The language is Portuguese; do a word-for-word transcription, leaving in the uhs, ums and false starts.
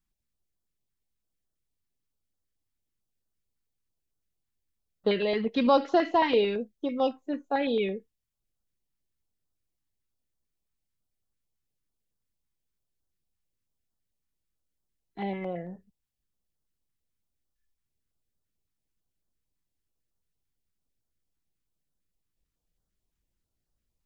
Beleza, que bom que você saiu. Que bom que você saiu. É,